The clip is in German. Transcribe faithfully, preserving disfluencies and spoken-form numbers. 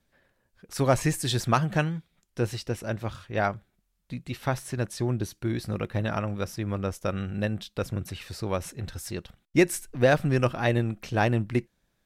so Rassistisches machen kann, dass ich das einfach, ja, die, die Faszination des Bösen oder keine Ahnung, was, wie man das dann nennt, dass man sich für sowas interessiert. Jetzt werfen wir noch einen kleinen Blick